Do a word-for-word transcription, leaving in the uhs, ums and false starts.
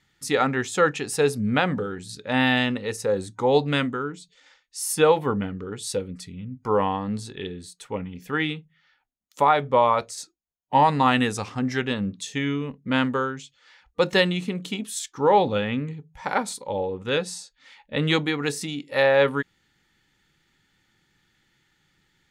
See, under search, it says members, and it says gold members, silver members, seventeen, bronze is twenty-three, five bots, online is one hundred two members, but then you can keep scrolling past all of this, and you'll be able to see every